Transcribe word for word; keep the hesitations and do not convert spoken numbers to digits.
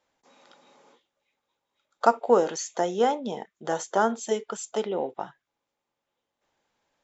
какое расстояние до станции костылево